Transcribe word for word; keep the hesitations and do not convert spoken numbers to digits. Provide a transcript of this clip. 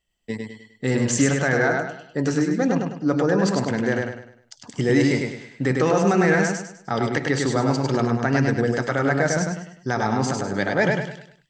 en cierta edad. Entonces, bueno, lo podemos comprender. Y le dije, de todas maneras, ahorita que subamos por la montaña de vuelta para la casa, la vamos a volver a ver.